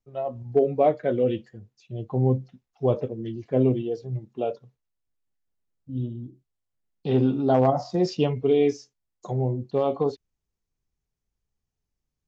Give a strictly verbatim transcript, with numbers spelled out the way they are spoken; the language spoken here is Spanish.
Una bomba calórica. Tiene como cuatro mil calorías en un plato. Y el- la base siempre es, como en toda cosa,